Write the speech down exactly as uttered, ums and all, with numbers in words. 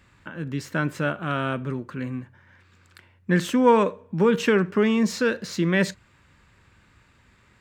a distanza a Brooklyn. Nel suo Vulture Prince si mescola